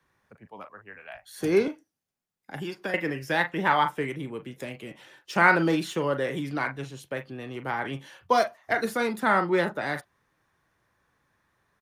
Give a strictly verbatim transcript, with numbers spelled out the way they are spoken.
the people that were here today. See? He's thinking exactly how I figured he would be thinking, trying to make sure that he's not disrespecting anybody. But at the same time, we have to ask